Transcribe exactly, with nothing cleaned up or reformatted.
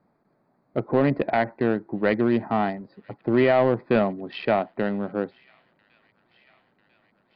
According to actor Gregory Hines, a three-hour film was shot during rehearsals.